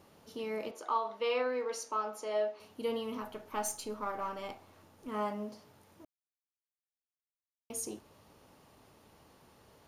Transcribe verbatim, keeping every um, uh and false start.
Here, it's all very responsive. You don't even have to press too hard on it. And so